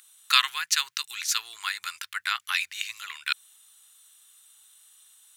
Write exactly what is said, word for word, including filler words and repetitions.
കർവാ ചൗത്ത് ഉത്സവവുമായി ബന്ധപ്പെട്ട ഐതിഹ്യങ്ങളുണ്ട്.